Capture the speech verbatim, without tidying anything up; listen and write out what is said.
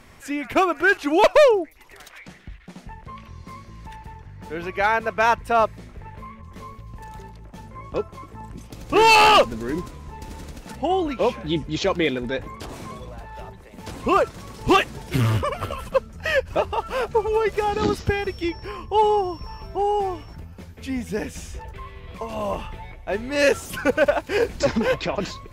See you coming, bitch! Woohoo! There's a guy in the bathtub. Oh! Ah! The room. Holy oh, shit! You you shot me a little bit. Hut! Hut! Oh my god, I was panicking! Oh! Oh! Jesus! Oh! I missed! Oh my god!